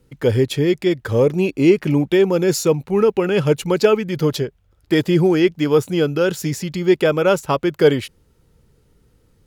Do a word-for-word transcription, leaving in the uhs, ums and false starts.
કહે છે કે, ઘરની એક લૂંટે મને સંપૂર્ણપણે હચમચાવી દીધો છે, તેથી હું એક દિવસની અંદર C C T V camera સ્થાપિત કરીશ.